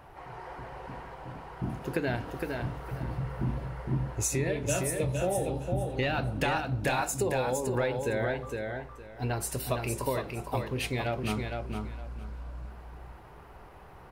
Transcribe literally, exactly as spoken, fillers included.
Look at that, look at that. You see it? That's, see the, it? That's the hole. Yeah, that, that's the that's hole the right, hole there. right there. And that's the fucking cord. I'm pushing it up now.